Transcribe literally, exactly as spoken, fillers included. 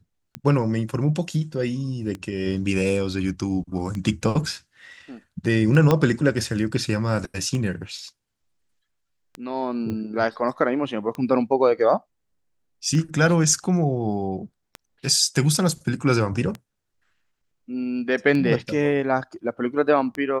Bueno, me informé un poquito ahí de que en videos de YouTube o en TikToks Mm. de una nueva película que salió que se llama The Sinners. No mm, la desconozco ahora mismo, si me puedes contar un poco de qué va. Sí, claro, es como... Es, ¿te gustan las películas de vampiro? Mm, depende, es que las, las películas de vampiros